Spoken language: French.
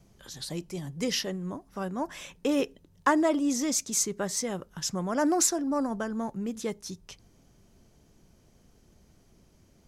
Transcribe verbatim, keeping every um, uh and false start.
Ça a été un déchaînement, vraiment. Et analyser ce qui s'est passé à, à ce moment-là, non seulement l'emballement médiatique,